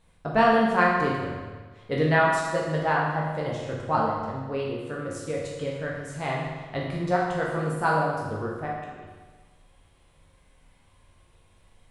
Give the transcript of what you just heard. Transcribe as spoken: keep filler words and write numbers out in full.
A bell in fact did ring. It announced that Madame had finished her toilette and waited for Monsieur to give her his hand and conduct her from the salon to the refectory.